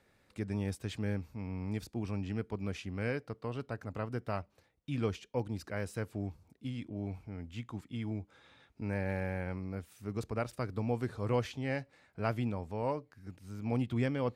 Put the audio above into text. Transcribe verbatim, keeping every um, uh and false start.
kiedy nie jesteśmy, nie współrządzimy, podnosimy, to to, że tak naprawdę ta ilość ognisk A S F-u i u dzików, i u w gospodarstwach domowych rośnie lawinowo. Monitorujemy od